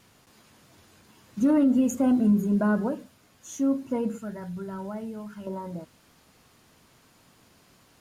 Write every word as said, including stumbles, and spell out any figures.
During his time in Zimbabwe, Shu played for the Bulawayo Highlanders.